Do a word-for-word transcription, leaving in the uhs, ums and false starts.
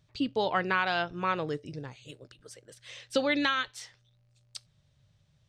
people are not a monolith. Even I hate when people say this. So we're not